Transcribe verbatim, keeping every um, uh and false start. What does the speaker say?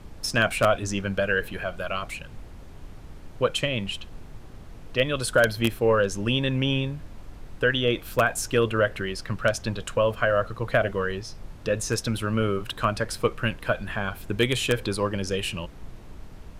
Snapshot is even better if you have that option. What changed? Daniel describes v four as lean and mean, thirty-eight flat skill directories compressed into twelve hierarchical categories, dead systems removed, context footprint cut in half. The biggest shift is organizational.